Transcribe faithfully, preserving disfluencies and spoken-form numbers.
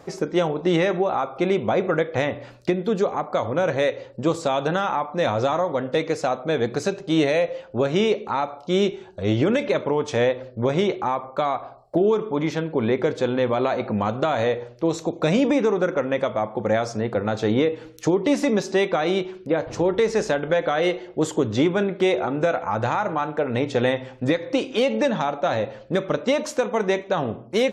स्थितियां होती है वो आपके लिए बाई प्रोडक्ट हैं, किंतु जो आपका हुनर है, जो साधना आपने हजारों घंटे के साथ में विकसित की है, वही आपकी यूनिक अप्रोच है, वही आपका कोर पोजीशन को लेकर चलने वाला एक मादा है। तो उसको कहीं भी इधर उधर करने का आपको प्रयास नहीं करना चाहिए। छोटी सी मिस्टेक आई या छोटे से सेटबैक आए, उसको जीवन के अंदर आधार मानकर नहीं चलें। व्यक्ति एक दिन हारता है, मैं प्रत्येक स्तर पर देखता हूं, एक